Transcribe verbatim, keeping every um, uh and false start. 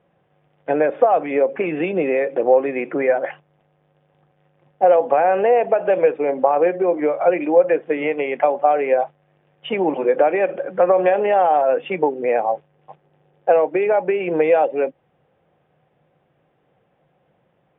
and the Sabi or Pizini, the Bolidi to Yara. I don't ban it, but the Messin Baby of your Arilu, the Sayeni, Tautaria, Chibu, the Daria, Tadomania, Shibu Meow. And a bigger be Mayas.